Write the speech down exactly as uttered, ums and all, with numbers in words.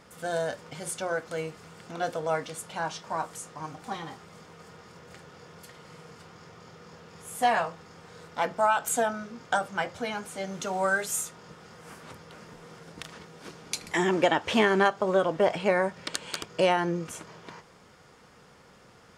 the historically one of the largest cash crops on the planet. So I brought some of my plants indoors. I'm going to pan up a little bit here, and